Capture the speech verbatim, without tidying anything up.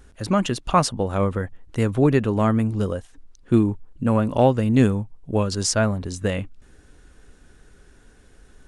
As much as possible, however, they avoided alarming Lilith, who, knowing all they knew, was as silent as they.